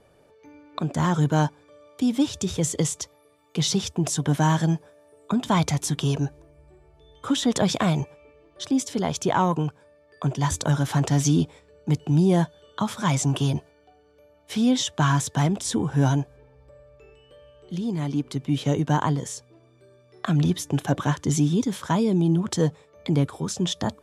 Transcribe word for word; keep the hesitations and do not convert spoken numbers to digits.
und darüber, wie wichtig es ist, Geschichten zu bewahren und weiterzugeben. Kuschelt euch ein, schließt vielleicht die Augen und lasst eure Fantasie mit mir auf Reisen gehen. Viel Spaß beim Zuhören. Lina liebte Bücher über alles. Am liebsten verbrachte sie jede freie Minute in der großen Stadt